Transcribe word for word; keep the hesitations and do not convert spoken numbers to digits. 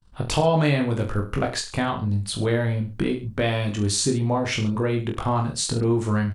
A tall man with a perplexed countenance, wearing a big badge with City Marshal engraved upon it, stood over him.